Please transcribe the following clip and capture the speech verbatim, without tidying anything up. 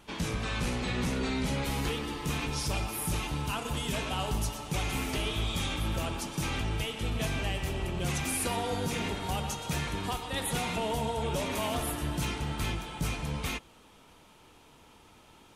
Big shots are we about? What they got? Making the planet so hot, hot as a Holocaust.